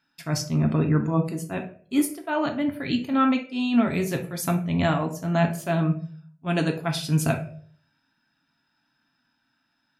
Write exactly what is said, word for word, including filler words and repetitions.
interesting about your book is that is development for economic gain or is it for something else? And that's um, one of the questions that